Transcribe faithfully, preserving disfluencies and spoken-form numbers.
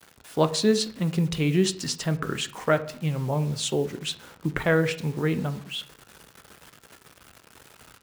Fluxes and contagious distempers crept in among the soldiers, who perished in great numbers.